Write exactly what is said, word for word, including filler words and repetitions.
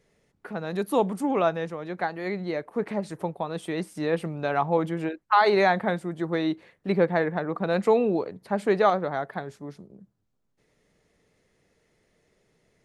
可能就坐不住了那种，就感觉也会开始疯狂的学习什么的，然后就是他一旦看书就会立刻开始看书，可能中午他睡觉的时候还要看书什么的。